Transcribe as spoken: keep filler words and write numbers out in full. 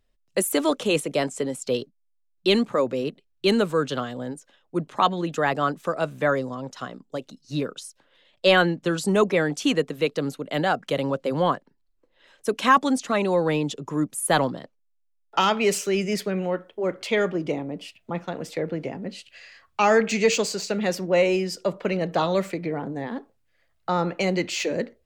A civil case against an estate in probate in the Virgin Islands would probably drag on for a very long time, like years. And there's no guarantee that the victims would end up getting what they want. So Kaplan's trying to arrange a group settlement. Obviously, these women were, were terribly damaged. My client was terribly damaged. Our judicial system has ways of putting a dollar figure on that, um, and it should.